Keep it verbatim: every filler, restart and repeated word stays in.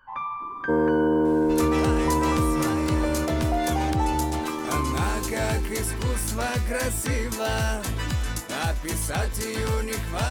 Она как искусство красива, описать ее не хватит.